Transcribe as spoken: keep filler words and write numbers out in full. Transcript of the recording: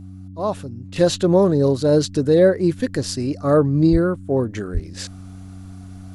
Often, testimonials as to their efficacy are mere forgeries.